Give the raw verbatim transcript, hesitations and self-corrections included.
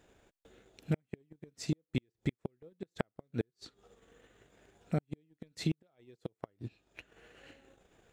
Now here you can see a P S P folder. Just tap on this. Now here you can see the I S O file.